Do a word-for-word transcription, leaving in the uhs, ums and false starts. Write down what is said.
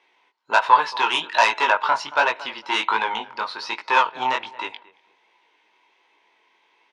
La foresterie a été la principale activité économique dans ce secteur inhabité.